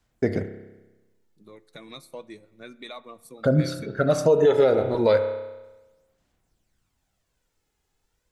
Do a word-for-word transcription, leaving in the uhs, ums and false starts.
تفتكر؟ دول كانوا ناس فاضية، ناس بيلعبوا نفسهم كان كده كان وكده. ناس فاضيه فعلا والله.